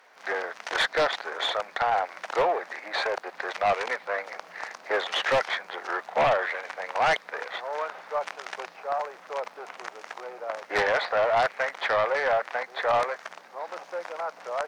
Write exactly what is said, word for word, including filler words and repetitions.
discussed this some time ago, and he said that there's not anything in his instructions that requires anything like this. No instructions, but Charlie thought this was a great idea. Yes, that, I think Charlie, I think Charlie. No mistake on that, Sarge.